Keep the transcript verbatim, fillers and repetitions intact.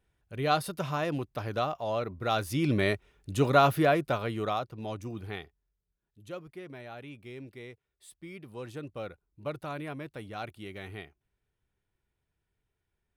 ریاستہائے متحدہ اور برازیل میں جغرافیائی تغیرات موجود ہیں، جبکہ معیاری گیم کے اسپیڈ ورژن پر برطانیہ میں تیار کیے گئے ہیں۔